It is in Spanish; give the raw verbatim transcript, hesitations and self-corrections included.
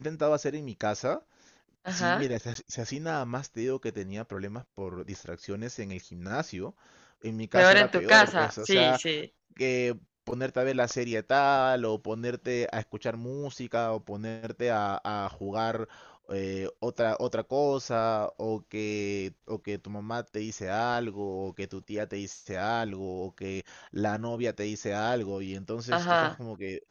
intentado hacer en mi casa. Sí, Ajá. mira, si as- si así nada más te digo que tenía problemas por distracciones en el gimnasio, en mi casa Peor en era tu peor, casa. pues, o Sí, sea, sí. que ponerte a ver la serie tal, o ponerte a escuchar música, o ponerte a, a jugar eh, otra, otra cosa, o que, o que tu mamá te dice algo, o que tu tía te dice algo, o que la novia te dice algo, y entonces tú estás Ajá. como que